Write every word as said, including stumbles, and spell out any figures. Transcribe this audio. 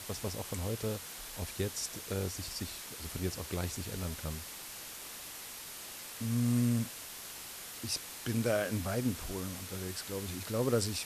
was, was auch von heute auf jetzt äh, sich, sich, also von jetzt auf gleich sich ändern kann? Ich bin da in beiden Polen unterwegs, glaube ich. Ich glaube, dass ich